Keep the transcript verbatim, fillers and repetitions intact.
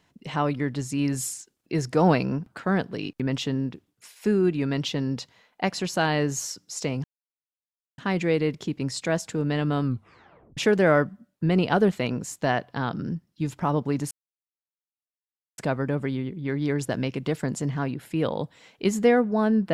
how your disease is going currently. You mentioned food, you mentioned exercise, staying hydrated, keeping stress to a minimum. I'm sure there are many other things that um, you've probably discovered over your, your years that make a difference in how you feel. Is there one that